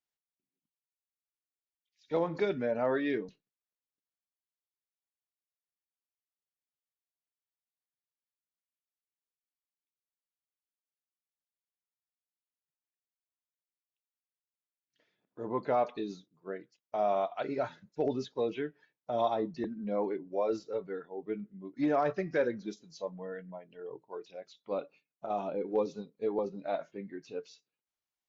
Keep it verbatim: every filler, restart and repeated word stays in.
It's going good, man. How are you? RoboCop is great. Uh, I, full disclosure, uh, I didn't know it was a Verhoeven movie. You know, I think that existed somewhere in my neurocortex, but uh, it wasn't. It wasn't at fingertips.